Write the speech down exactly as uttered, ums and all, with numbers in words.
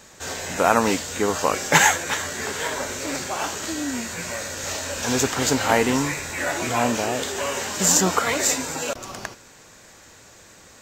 but I don't really give a fuck. And there's a person hiding behind that. This is so crazy.